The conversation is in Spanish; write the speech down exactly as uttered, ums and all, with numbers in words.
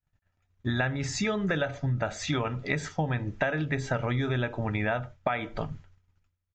La misión de la fundación es fomentar el desarrollo de la comunidad Python.